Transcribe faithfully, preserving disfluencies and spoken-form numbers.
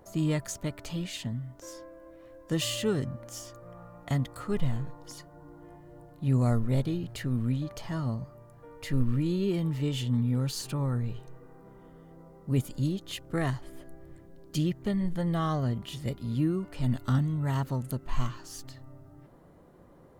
the expectations, the shoulds and could-haves. You are ready to retell, to re-envision your story. With each breath, deepen the knowledge that you can unravel the past.